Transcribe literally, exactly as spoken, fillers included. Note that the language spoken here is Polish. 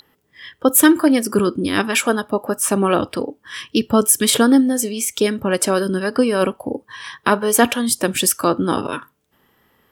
Pod sam koniec grudnia weszła na pokład samolotu i pod zmyślonym nazwiskiem poleciała do Nowego Jorku, aby zacząć tam wszystko od nowa.